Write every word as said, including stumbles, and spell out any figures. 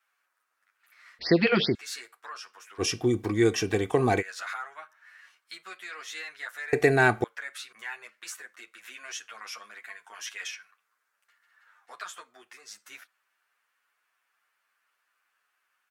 Σε δήλωσή της, η εκπρόσωπος του Ρωσικού Υπουργείου Εξωτερικών Μαρία Ζαχάροβα είπε ότι η Ρωσία ενδιαφέρεται να αποτρέψει μια ανεπίστρεπτη επιδείνωση των ρωσοαμερικανικών σχέσεων. Όταν στον Πούτιν ζητήθηκε